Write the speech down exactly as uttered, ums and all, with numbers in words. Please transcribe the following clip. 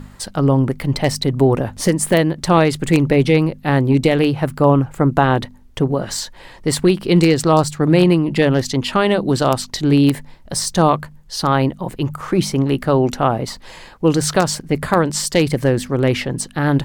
along the contested border. Since then, ties between Beijing and New Delhi have gone from bad to worse. This week, India's last remaining journalist in China was asked to leave, a stark sign of increasingly cold ties. We'll discuss the current state of those relations and